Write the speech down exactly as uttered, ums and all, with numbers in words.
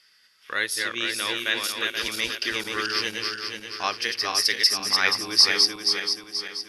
Bryce, yeah, Bryce, no offense, but can you make your version object and stick it to my